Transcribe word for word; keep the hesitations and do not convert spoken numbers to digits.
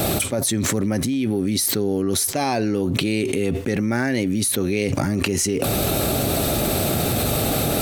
spazio informativo, visto lo stallo che eh, permane, visto che anche se